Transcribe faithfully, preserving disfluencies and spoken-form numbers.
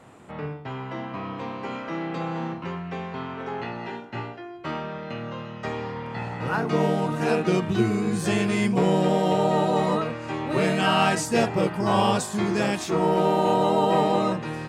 I won't have the blues anymore when I step across to that shore.